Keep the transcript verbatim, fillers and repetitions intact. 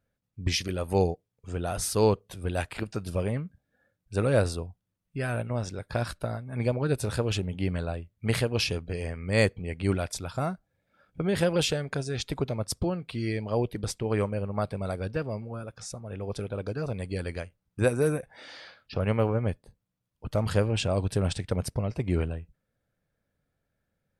בשביל לבוא ולעשות ולהקריב את הדברים, זה לא יעזור. יאללה, נו, אז לקחת, אני גם רואה את אצל חבר'ה שמגיעים אליי, מי חבר'ה שבאמת יגיעו להצלחה, ומי חבר'ה שהם כזה השתיקו את המצפון, כי הם ראו אותי בסטורי אומר, נו מה אתם על הגדר, ואמרו, יאללה, קסם, אני לא רוצה להיות על הגדר, אז אני אגיע לגיא. זה, זה, זה. עכשיו אני אומר באמת, אותם חבר'ה שרק רוצים להשתיק את המצפון, אל תגיעו אליי.